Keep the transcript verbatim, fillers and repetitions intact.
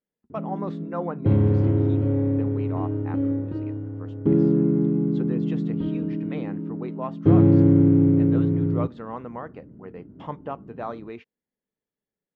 but almost no one manages to keep their weight off after losing it in the first place. So there's just a huge demand for weight loss drugs, and those new drugs are on the market where they've pumped up the valuation